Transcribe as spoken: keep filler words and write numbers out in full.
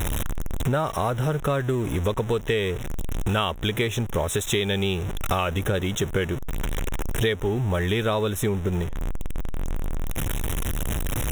నా ఆధార్ కార్డు ఇవ్వకపోతే నా అప్లికేషన్ ప్రాసెస్ చేయనని ఆ అధికారి చెప్పాడు. రేపు మళ్ళీ రావాల్సి ఉంటుంది.